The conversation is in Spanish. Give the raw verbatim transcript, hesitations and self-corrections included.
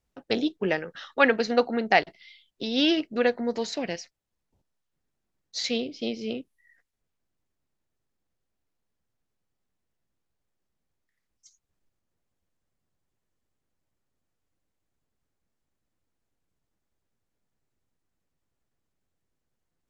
película, ¿no? Bueno, pues un documental. Y dura como dos horas. Sí, sí, sí.